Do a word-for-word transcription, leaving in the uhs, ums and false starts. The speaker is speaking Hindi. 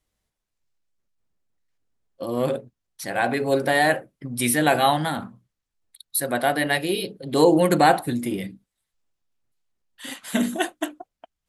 और शराबी बोलता है, यार जिसे लगाओ ना उसे बता देना कि दो घूंट बाद खुलती है।